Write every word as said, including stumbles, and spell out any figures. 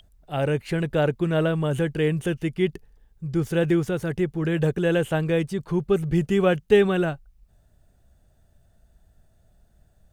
आरक्षण कारकुनाला माझं ट्रेनचं तिकीट दुसऱ्या दिवसासाठी पुढे ढकलायला सांगायची खूपच भीती वाटतेय मला.